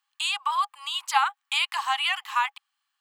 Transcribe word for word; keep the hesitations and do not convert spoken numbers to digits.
ई बहुत नीचा एक हरियर घाटी